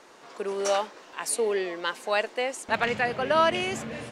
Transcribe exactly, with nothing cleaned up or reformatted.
crudo, azul, más fuertes. La paleta de colores,